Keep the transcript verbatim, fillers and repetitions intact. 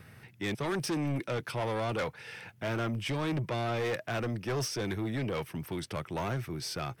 in Thornton, uh, Colorado. And I'm joined by Adam Gilson, who you know from Foos Talk Live, who's uh,